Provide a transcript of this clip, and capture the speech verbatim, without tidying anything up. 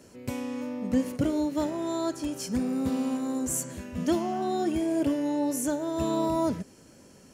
by wprowadzić nas do Jeruzalem.